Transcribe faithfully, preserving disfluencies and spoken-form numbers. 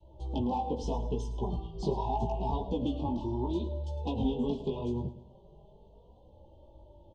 and lack of self-discipline. So help them become great at handling failure.